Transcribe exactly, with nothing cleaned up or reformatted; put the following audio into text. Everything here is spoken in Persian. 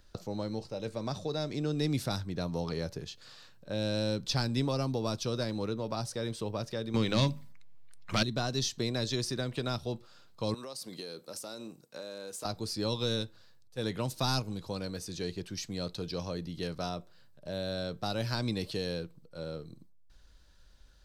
پلتفرم‌های مختلف و من خودم اینو نمیفهمیدم واقعیتش. چندین بارم با بچه‌ها در این مورد ما بحث کردیم، صحبت کردیم و اینا، ولی بعدش به این نتیجه رسیدم که نه، خب کارون راست میگه، مثلا سبک و سیاق تلگرام فرق میکنه مثل جایی که توش میاد تا جاهای دیگه و برای همینه که